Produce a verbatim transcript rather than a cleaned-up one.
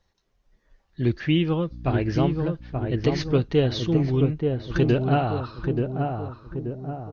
Le cuivre, par le exemple, cuivre, par est exemple, exploité à Sungun, près de Ahar.